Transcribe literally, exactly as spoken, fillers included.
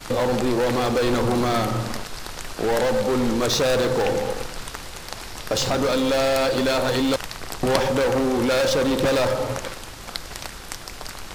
الأرض وما بينهما ورب المشارق. أشهد أن لا إله إلا الله وحده لا شريك له